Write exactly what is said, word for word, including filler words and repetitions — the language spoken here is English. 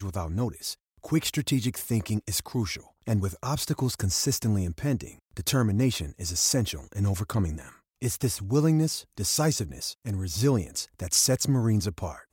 without notice. Quick strategic thinking is crucial, and with obstacles consistently impending, determination is essential in overcoming them. It's this willingness, decisiveness, and resilience that sets Marines apart.